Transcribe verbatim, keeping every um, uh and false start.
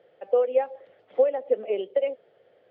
fue la, el tres